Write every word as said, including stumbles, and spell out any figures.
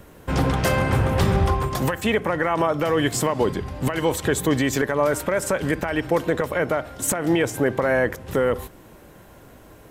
В эфире программа «Дороги к свободе». Во львовской студии телеканала «Эспрессо» Виталий Портников. Это совместный проект